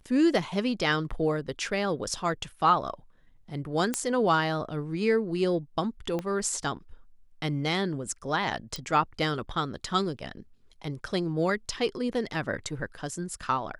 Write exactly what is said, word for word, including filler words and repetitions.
Through the heavy downpour, the trail was hard to follow, and once in a while a rear wheel bumped over a stump, and Nan was glad to drop down upon the tongue again and cling more tightly than ever to her cousin's collar.